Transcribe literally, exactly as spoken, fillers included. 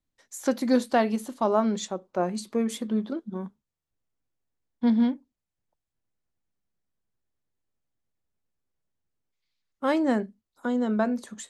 Statü göstergesi falanmış hatta. Hiç böyle bir şey duydun mu? Hı hı. Aynen. Aynen ben de çok